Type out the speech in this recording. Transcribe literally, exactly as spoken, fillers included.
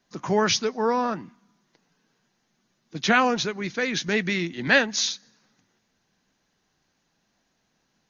the course that we're on. The challenge that we face may be immense,